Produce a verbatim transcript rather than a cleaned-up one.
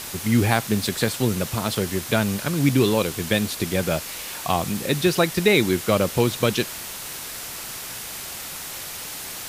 if you have been successful in the past, or if you've done, I mean, we do a lot of events together. Um, just like today, we've got a post-budget